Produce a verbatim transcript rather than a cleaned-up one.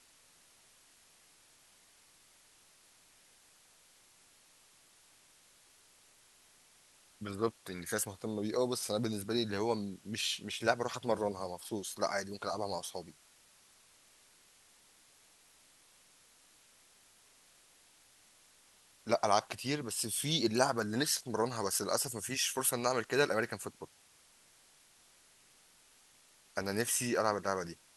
بالظبط، ان في ناس مهتمه بيه اه، بس انا بالنسبه لي اللي هو م- مش مش لعبه اروح اتمرنها مخصوص، لا عادي ممكن العبها مع اصحابي. لا العاب كتير، بس في اللعبه اللي نفسي اتمرنها بس للاسف مفيش فرصه ان اعمل كده، الامريكان فوتبول. انا نفسي العب اللعبه دي.